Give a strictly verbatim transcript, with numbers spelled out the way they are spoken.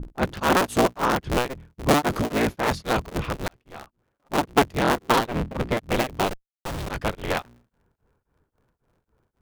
अठारह सौ आठ में गोरखों ने फैसला पर हमला किया और पटियाला पालमपुर के किले पर कब्जा कर लिया।